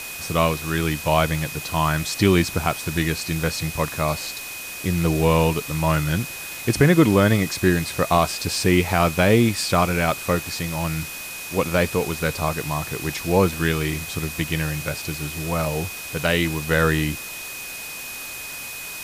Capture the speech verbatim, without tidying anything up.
that I was really vibing at the time. Still is perhaps the biggest investing podcast in the world at the moment. It's been a good learning experience for us to see how they started out focusing on what they thought was their target market, which was really sort of beginner investors as well. But they were very